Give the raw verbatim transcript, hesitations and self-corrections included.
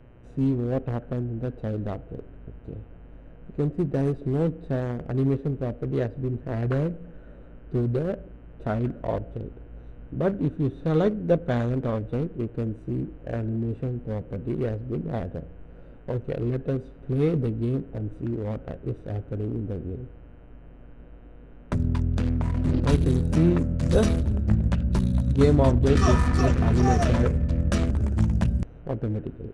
see what happens in the child object. Okay, you can see there is no ch- animation property has been added to the child object. But if you select the parent object, you can see animation property has been added. Okay, let us play the game and see what is happening in the game. I can see the game object is animated automatically.